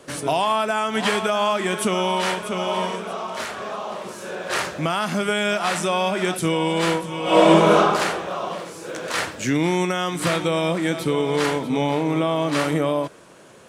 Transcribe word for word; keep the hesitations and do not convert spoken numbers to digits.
عالم گدای تو، محو عزای تو، جونم فدای تو مولانا یا